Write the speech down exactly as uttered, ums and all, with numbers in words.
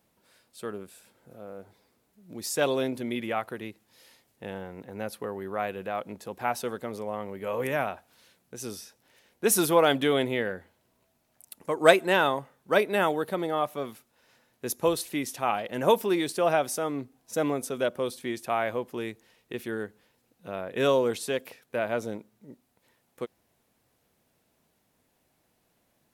sort of, uh, we settle into mediocrity, and, and that's where we ride it out until Passover comes along and we go, oh yeah, this is this is what I'm doing here. But right now, right now we're coming off of this post-feast high, and hopefully you still have some semblance of that post-feast high. Hopefully if you're uh, ill or sick, that hasn't